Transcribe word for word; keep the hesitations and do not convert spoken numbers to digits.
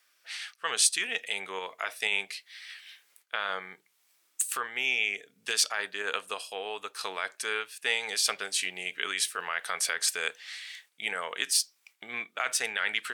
From a student angle, I think um, for me, this idea of the whole, the collective thing is something that's unique, at least for my context, that, you know, it's, I'd say ninety